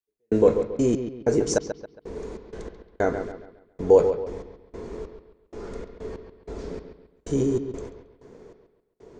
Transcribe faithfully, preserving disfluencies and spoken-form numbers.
เป็นบทที่ห้าสิบสามกับบทที่